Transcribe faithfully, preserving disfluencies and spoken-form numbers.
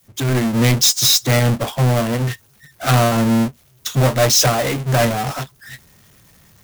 do needs to stand behind um, what they say they are.